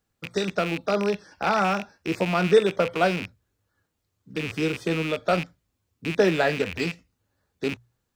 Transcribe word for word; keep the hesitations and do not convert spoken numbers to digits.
Ele está lutando, ah, e foi mandar ele pipeline. Den hier senu latan. Dita ilang gabi.